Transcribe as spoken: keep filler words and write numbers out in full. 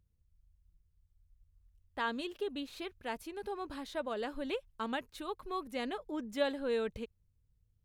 তামিলকে বিশ্বের প্রাচীনতম ভাষা বলা হলে আমার চোখ মুখ যেন উজ্জ্বল হয়ে ওঠে।